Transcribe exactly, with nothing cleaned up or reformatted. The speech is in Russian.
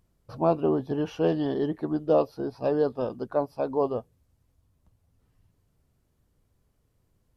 Рассматривать решения и рекомендации Совета до конца года.